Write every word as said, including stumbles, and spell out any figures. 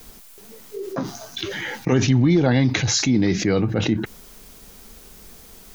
Roedd hi wir angen cysgu neithiwr, felly